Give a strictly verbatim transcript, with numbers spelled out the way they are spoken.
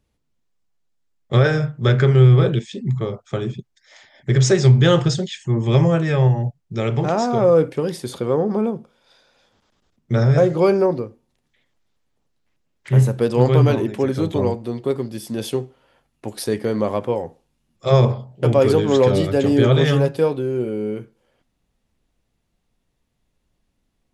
Ouais, bah comme euh, ouais, le film, quoi. Enfin, les films. Mais comme ça, ils ont bien l'impression qu'il faut vraiment aller en... dans la banquise, quoi. Ah ouais, purée, ce serait vraiment malin. Bah Ah, et ouais. Groenland. Ah, ça peut être Hmm. vraiment pas mal. Et Groenland, pour les exactement, autres, on pardon. leur donne quoi comme destination? Pour que ça ait quand même un rapport. Oh, Là, on par peut aller exemple, on leur dit jusqu'à d'aller au Quimperlé, hein. congélateur de... euh,